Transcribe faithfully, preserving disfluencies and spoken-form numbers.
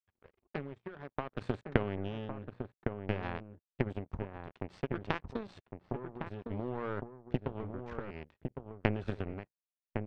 And was your hypothesis going in that it was important to consider taxes, or was it more people of the trade, and this is a mix? And